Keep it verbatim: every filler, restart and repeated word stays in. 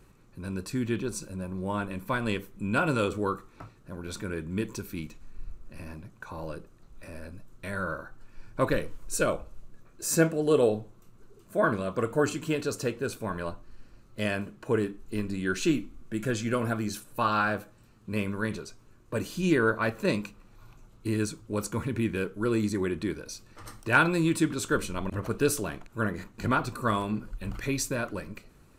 and then the two digits, and then one. And finally, if none of those work, then we're just going to admit defeat and call it an error. Okay, so simple little formula, but of course you can't just take this formula and put it into your sheet because you don't have these five named ranges. But here, I think, is what's going to be the really easy way to do this. Down in the YouTube description, I'm going to put this link. We're going to come out to Chrome and paste that link.